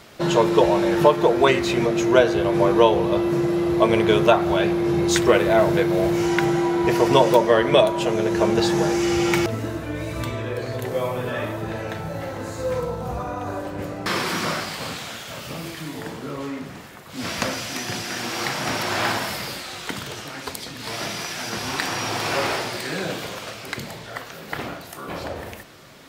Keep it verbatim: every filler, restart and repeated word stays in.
which I've got on here. If I've got way too much resin on my roller, I'm going to go that way and spread it out a bit more. If I've not got very much, I'm going to come this way.